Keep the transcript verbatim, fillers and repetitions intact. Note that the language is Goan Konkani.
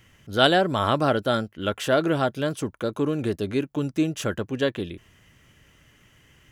जाल्यार महाभारतांत, लक्षागृहांतल्यान सुटका करून घेतकीर कुंतीन छठ पुजा केली.